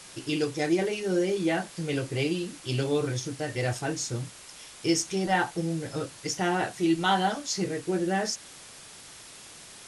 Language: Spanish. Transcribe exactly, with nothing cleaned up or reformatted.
y lo que había leído de ella, que me lo creí y luego resulta que era falso, es que era un, está filmada, si recuerdas,